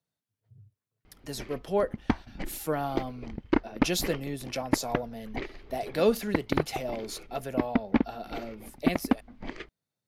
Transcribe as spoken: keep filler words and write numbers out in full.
there's a report from uh, Just the News and John Solomon that go through the details of it all, uh, of ans-